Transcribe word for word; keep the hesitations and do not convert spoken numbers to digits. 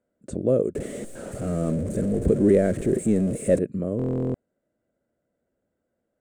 to load. Um, then we'll put Reactor in edit mode.